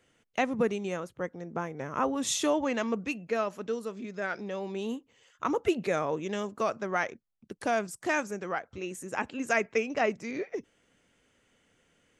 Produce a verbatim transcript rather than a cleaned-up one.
Everybody knew I was pregnant by now. I was showing. I'm a big girl. For those of you that know me, I'm a big girl. You know, I've got the right, the curves, curves in the right places. At least I think I do.